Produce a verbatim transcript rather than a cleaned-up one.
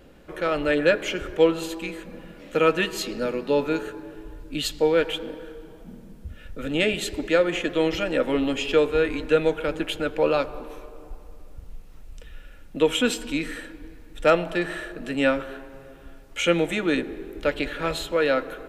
Kilka najlepszych polskich tradycji narodowych i społecznych. W niej skupiały się dążenia wolnościowe i demokratyczne Polaków. Do wszystkich w tamtych dniach przemówiły takie hasła jak